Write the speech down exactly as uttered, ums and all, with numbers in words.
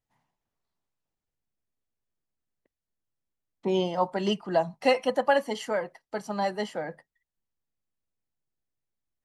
Sí, o película. ¿Qué, qué te parece Shrek? Personajes de Shrek.